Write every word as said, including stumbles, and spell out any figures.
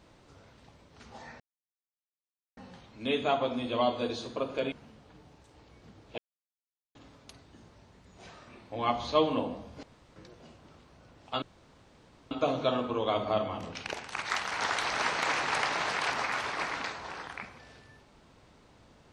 નેતા પદની જવાબદારી સુપ્રત કરી હું આપ સૌનો અંતઃકરણપૂર્વક આભાર માનું છું.